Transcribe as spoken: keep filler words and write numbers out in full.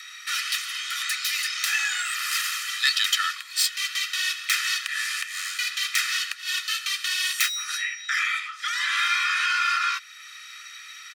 Ninja Turtles.